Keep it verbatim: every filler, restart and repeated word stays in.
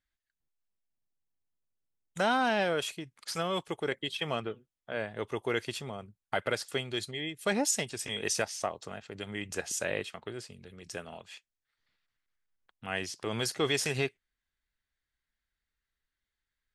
Ah, é, eu acho que. Senão eu procuro aqui e te mando. É, eu procuro aqui e te mando. Aí parece que foi em dois mil. e- Foi recente, assim, esse assalto, né? Foi em dois mil e dezessete, uma coisa assim, dois mil e dezenove. Mas pelo menos que eu vi, assim, re-